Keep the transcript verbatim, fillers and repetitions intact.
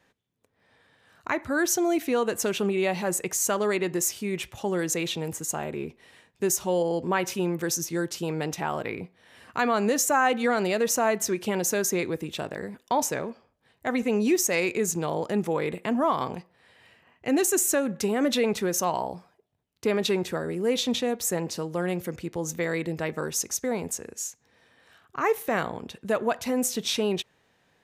I personally feel that social media has accelerated this huge polarization in society, this whole my team versus your team mentality. I'm on this side, you're on the other side, so we can't associate with each other. Also, everything you say is null and void and wrong. And this is so damaging to us all, damaging to our relationships and to learning from people's varied and diverse experiences. I've found that what tends to change